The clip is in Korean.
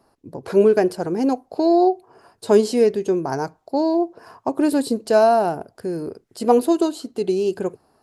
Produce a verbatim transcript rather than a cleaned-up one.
뭐 박물관처럼 해놓고 전시회도 좀 많았고 아 그래서 진짜 그 지방 소도시들이 그렇